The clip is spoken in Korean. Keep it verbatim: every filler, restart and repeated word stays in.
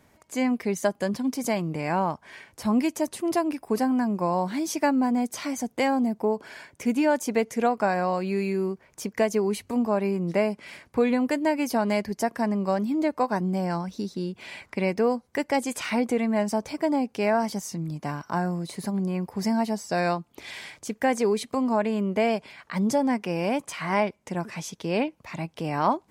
쯤 글 썼던 청취자인데요. 전기차 충전기 고장난 거 한 시간 만에 차에서 떼어내고 드디어 집에 들어가요. 유유. 집까지 오십 분 거리인데 볼륨 끝나기 전에 도착하는 건 힘들 것 같네요. 히히. 그래도 끝까지 잘 들으면서 퇴근할게요 하셨습니다. 아유, 주성님 고생하셨어요. 집까지 오십 분 거리인데 안전하게 잘 들어가시길 바랄게요.